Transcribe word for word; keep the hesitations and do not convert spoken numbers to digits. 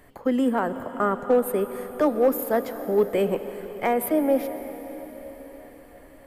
खुली आँखों से तो वो सच होते हैं। ऐसे में